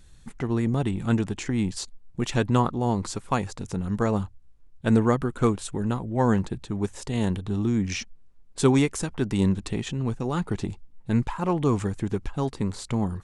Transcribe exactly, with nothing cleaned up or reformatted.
comfortably muddy under the trees, which had not long sufficed as an umbrella, and the rubber coats were not warranted to withstand a deluge. So we accepted the invitation with alacrity and paddled over through the pelting storm.